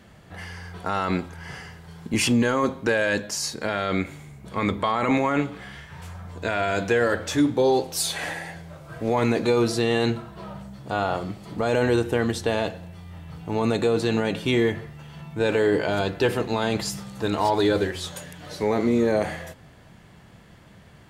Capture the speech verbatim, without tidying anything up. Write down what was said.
Um, you should note that um, on the bottom one, uh, there are two bolts. One that goes in um, right under the thermostat, and one that goes in right here that are uh, different lengths than all the others. So let me uh,